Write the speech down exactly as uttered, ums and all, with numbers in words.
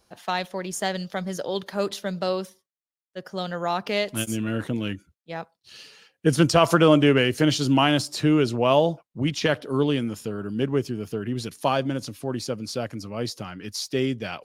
at five forty-seven from his old coach from both the Kelowna Rockets and the American League. Yep. It's been tough for Dylan Dubé. He finishes minus two as well. We checked early in the third or midway through the third. He was at five minutes and forty-seven seconds of ice time. It stayed that